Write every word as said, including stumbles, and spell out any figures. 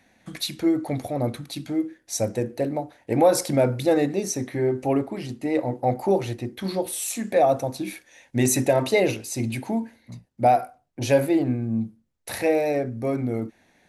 tout petit peu, comprendre un tout petit peu, ça t'aide tellement. Et moi, ce qui m'a bien aidé, c'est que pour le coup, j'étais en, en cours, j'étais toujours super attentif, mais c'était un piège. C'est que du coup, bah, j'avais une très bonne